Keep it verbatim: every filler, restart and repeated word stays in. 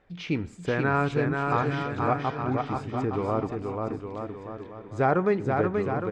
Čím scénářem až dva a půl tisíce dolarů. Zároveň, zároveň, zároveň